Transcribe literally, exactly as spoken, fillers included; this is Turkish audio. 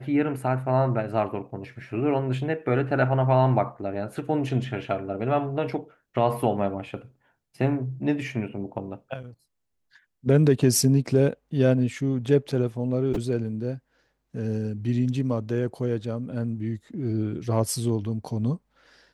yarım saat falan ben zar zor konuşmuşuzdur. Onun dışında hep böyle telefona falan baktılar. Yani sırf onun için dışarı çağırdılar beni. Ben bundan çok rahatsız olmaya başladım. Sen ne düşünüyorsun bu konuda? Evet. Ben de kesinlikle yani şu cep telefonları özelinde e, birinci maddeye koyacağım en büyük e, rahatsız olduğum konu.